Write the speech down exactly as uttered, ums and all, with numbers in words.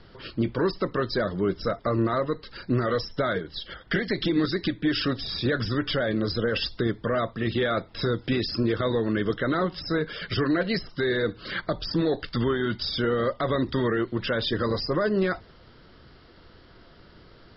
не проста працягваюцца, а нават нарастаюць. Крытыкі музыкі пішуць, як звычайна зрэшты, пра плагіят песні галоўнай выканаўцы. Журналісты абсмоктваюць авантуры ў часе галасавання.